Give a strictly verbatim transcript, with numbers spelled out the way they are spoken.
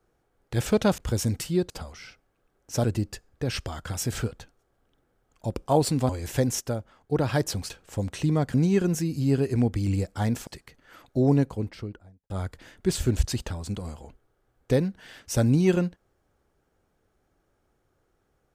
Der Fürthaft präsentiert Tausch. Satellite der Sparkasse Fürth. Ob Außenwand, neue Fenster oder Heizungs vom Klima, klinieren Sie Ihre Immobilie einfach, ohne Grundschuldeintrag bis fünfzigtausend Euro. Denn sanieren